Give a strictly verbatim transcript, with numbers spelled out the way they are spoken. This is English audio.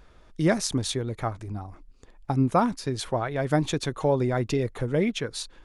Yes, Monsieur le Cardinal, and that is why I venture to call the idea courageous,